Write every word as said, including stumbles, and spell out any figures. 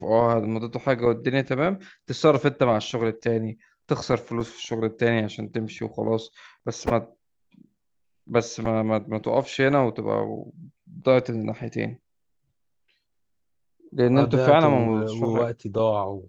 اه مدته حاجة والدنيا تمام، تتصرف انت مع الشغل التاني، تخسر فلوس في الشغل التاني عشان تمشي وخلاص. بس ما بس ما ما, ما تقفش هنا وتبقى ضاعت من الناحيتين، لان انتوا ضعت فعلا ما و- مضوش في حاجة. ووقتي ضاع.